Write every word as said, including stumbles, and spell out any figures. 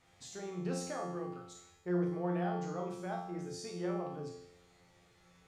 Stream Discount Brokers. Here with more now, Jerome Feth. He is the C E O of his